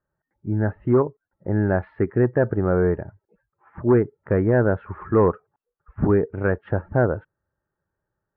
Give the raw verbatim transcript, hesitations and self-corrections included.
y nació en la secreta primavera. Fue callada su flor, fue rechazada